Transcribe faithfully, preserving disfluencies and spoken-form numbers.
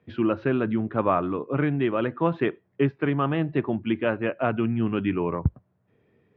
sulla sella di un cavallo rendeva le cose estremamente complicate ad ognuno di loro.